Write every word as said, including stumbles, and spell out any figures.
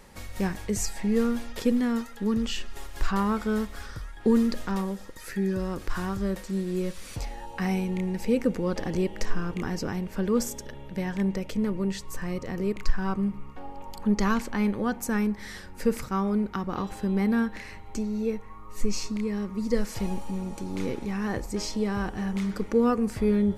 ja, ist für Kinderwunschpaare und auch für Paare, die eine Fehlgeburt erlebt haben, also einen Verlust während der Kinderwunschzeit erlebt haben, und darf ein Ort sein für Frauen, aber auch für Männer, die sich hier wiederfinden, die ja sich hier ähm, geborgen fühlen,